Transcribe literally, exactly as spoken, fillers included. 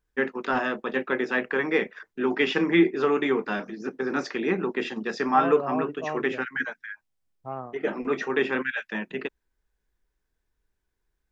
Budget होता है, budget का डिसाइड करेंगे। लोकेशन भी जरूरी होता है बिजनेस के लिए, लोकेशन। जैसे मान और लो हम लोग और तो और छोटे क्या। शहर में रहते हैं, हाँ ठीक है, हम लोग छोटे शहर में रहते हैं, ठीक है।